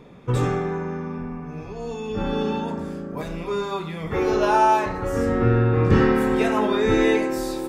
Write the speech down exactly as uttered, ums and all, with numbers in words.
When will you realize? För gärna wait